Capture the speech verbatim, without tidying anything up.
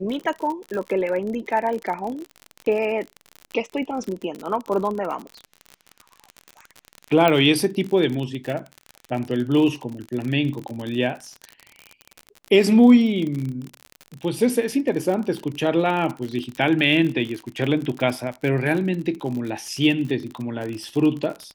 mi tacón lo que le va a indicar al cajón qué, qué estoy transmitiendo, ¿no? Por dónde vamos. Claro, y ese tipo de música, tanto el blues como el flamenco, como el jazz, es muy, pues es, es interesante escucharla pues digitalmente y escucharla en tu casa, pero realmente como la sientes y como la disfrutas,